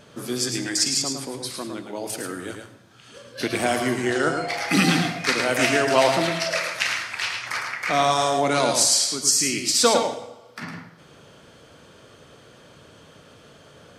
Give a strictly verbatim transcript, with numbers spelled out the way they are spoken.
Visiting, I see some folks from the Guelph area. Good to have you here. Good to have you here. Welcome. Uh, what else? Let's see. So,